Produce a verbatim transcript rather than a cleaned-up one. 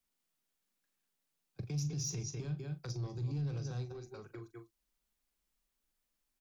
Aquesta séquia es nodria de les aigües del riu.